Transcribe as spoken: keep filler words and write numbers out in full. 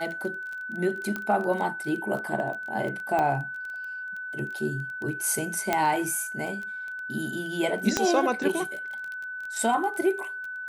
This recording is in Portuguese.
época, meu tio que pagou a matrícula, cara, a época era o quê? oitocentos reais, né? E, e era Isso é só a dinheiro. matrícula? Só a matrícula.